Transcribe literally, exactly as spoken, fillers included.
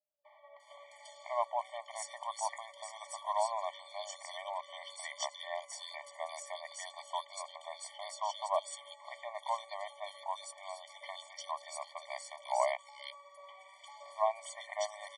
Кровопорная операция госпословица вируса корона в наше здание преминула срещу три пациенти след пренесене хиляда стотин осемдесет шест osoba kojih je na COVID devetnaest pozitivno njih četiristo osamdeset dva. Zvanični Kremljev